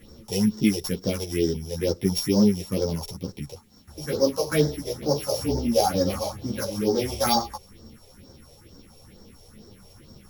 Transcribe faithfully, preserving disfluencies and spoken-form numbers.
conti e cercare di, di attenzioni di fare la nostra partita. Quanto pensi che possa somigliare la partita di domenica